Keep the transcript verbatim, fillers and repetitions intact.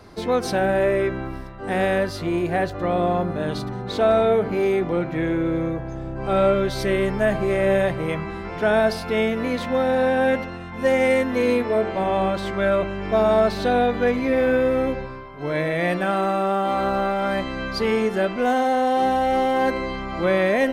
will save, as he has promised, so he will do. O sinner, hear him, trust in his word, then he will pass, will pass over you. When I see the blood, when